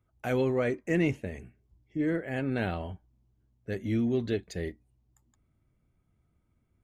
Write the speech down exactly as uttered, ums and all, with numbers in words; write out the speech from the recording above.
I will write anything, here and now, that you will dictate.